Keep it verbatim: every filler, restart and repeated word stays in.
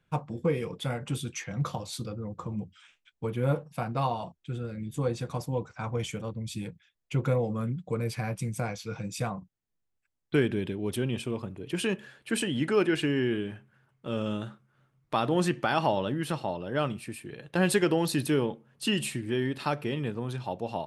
它不会有这儿就是全考试的这种科目。我觉得反倒就是你做一些 coursework， 它会学到东西，就跟我们国内参加竞赛是很像的。对对对，我觉得你说的很对，就是就是一个就是呃，把东西摆好了，预设好了，让你去学，但是这个东西就既取决于他给你的东西好不好，